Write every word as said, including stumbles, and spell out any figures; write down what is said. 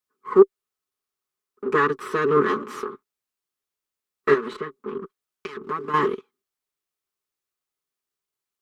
Garza Lorenzo. Översättning Ebba Berg.